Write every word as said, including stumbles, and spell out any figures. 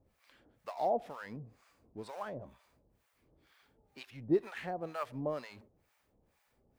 The offering was a lamb. If you didn't have enough money